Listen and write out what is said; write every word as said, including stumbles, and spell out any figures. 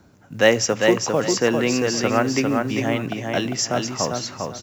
There is a food court selling surrounding behind Alisa's house.